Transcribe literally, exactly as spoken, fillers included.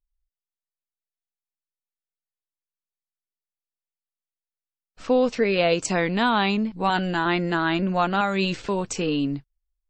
four three eight zero nine one nine nine one R E fourteen